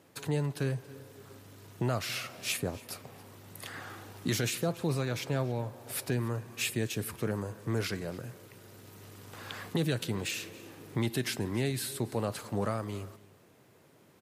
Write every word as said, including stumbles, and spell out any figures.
dotknięty nasz świat i że światło zajaśniało w tym świecie, w którym my żyjemy. Nie w jakimś mitycznym miejscu ponad chmurami,